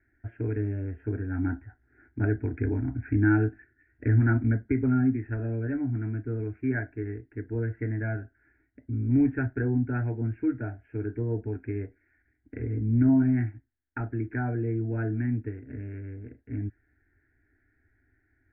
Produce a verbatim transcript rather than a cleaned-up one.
sobre, sobre la marcha, ¿vale? Porque, bueno, al final es una People Analytics, ahora lo veremos, una metodología que, que puede generar muchas preguntas o consultas, sobre todo porque eh, no es aplicable igualmente eh, en